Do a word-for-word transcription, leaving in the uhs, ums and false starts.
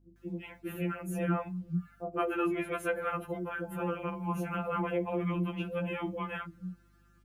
A teraz my sme sa krátko poinformovali vlastne nahrávanie, poviem o tom, že to nie je úplne